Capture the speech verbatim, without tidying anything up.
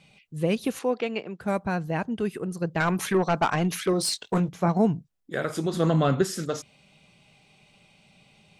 Welche Vorgänge im Körper werden durch unsere Darmflora beeinflusst und warum? Ja, dazu muss man noch mal ein bisschen was